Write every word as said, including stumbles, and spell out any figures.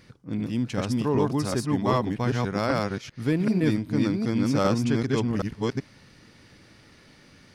În timp ce astrologul se plimba cu pașera, venind din când în când să arunce creștinul